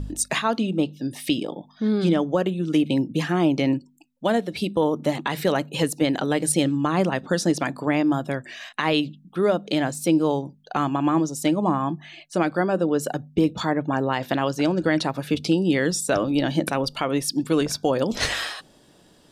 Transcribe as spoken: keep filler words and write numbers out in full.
How do you make them feel? Mm. You know, what are you leaving behind? And one of the people that I feel like has been a legacy in my life personally is my grandmother. I grew up in a single, um, my mom was a single mom. So my grandmother was a big part of my life. And I was the only grandchild for fifteen years. So, you know, hence I was probably really spoiled.